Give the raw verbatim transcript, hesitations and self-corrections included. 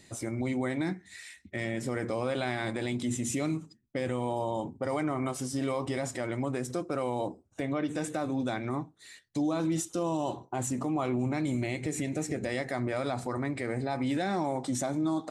muy buena, eh, sobre todo de la, de la Inquisición. Pero, pero bueno, no sé si luego quieras que hablemos de esto, pero tengo ahorita esta duda, ¿no? ¿Tú has visto así como algún anime que sientas que te haya cambiado la forma en que ves la vida o quizás no